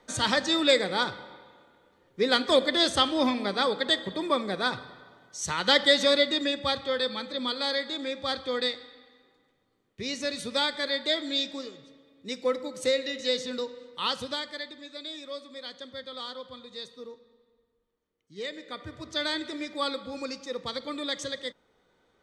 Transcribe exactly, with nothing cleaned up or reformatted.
సహజీవులే కదా, వీళ్ళంతా ఒకటే సమూహం కదా, ఒకటే కుటుంబం కదా. సాదా కేశవరెడ్డి మీ పార్టీడే, మంత్రి మల్లారెడ్డి మీ పార్టీడే, పీసరి సుధాకర్ రెడ్డి మీకు నీ కొడుకుకు సేల్ డీడ్ చేసిండు. ఆ సుధాకర్ రెడ్డి మీదనే ఈరోజు మీరు అచ్చంపేటలో ఆరోపణలు చేస్తున్నారు. ఏమి కప్పిపుచ్చడానికి మీకు వాళ్ళు భూములు ఇచ్చారు పదకొండు లక్షలకి.